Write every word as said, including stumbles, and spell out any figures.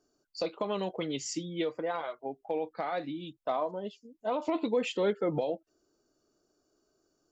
Só que como eu não conhecia, eu falei, ah, vou colocar ali e tal, mas ela falou que gostou e foi bom.